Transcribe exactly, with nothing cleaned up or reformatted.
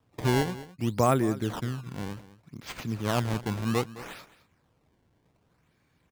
Po, die Bali Edition. Ziemlich warm heute in Hamburg.